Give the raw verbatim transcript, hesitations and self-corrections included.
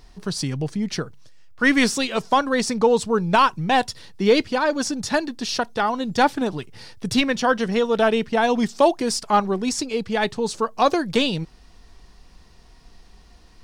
foreseeable future. Previously, if fundraising goals were not met, the A P I was intended to shut down indefinitely. The team in charge of Halo dot A P I will be focused on releasing A P I tools for other games